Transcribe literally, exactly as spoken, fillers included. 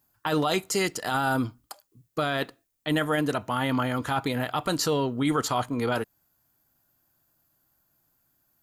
I liked it, um, but I never ended up buying my own copy. And I, up until we were talking about it